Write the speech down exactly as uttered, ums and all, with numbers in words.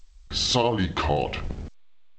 Sallycott.